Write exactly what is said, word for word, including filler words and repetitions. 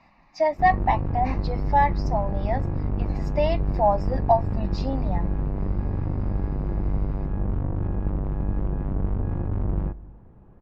Chesapeakton jeffersonius is the state fossil of Virginia.